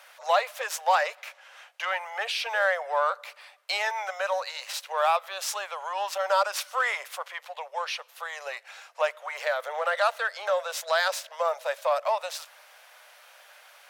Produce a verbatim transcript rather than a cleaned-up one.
Life is like doing missionary work in the Middle East, where obviously the rules are not as free for people to worship freely like we have. And when I got their email this last month, I thought, oh, this is